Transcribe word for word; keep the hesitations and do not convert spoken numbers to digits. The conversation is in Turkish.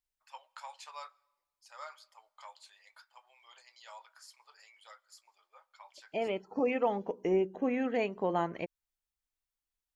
tavuk kalçalar sever misin, tavuk kalçayı? En, tavuğun böyle en yağlı kısmıdır, en güzel kısmıdır da kalça kısmı. Evet, koyu renk, e, koyu renk olan et.